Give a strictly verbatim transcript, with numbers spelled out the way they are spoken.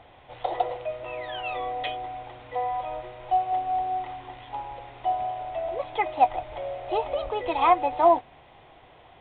Mister Tippett, do you think we could have this old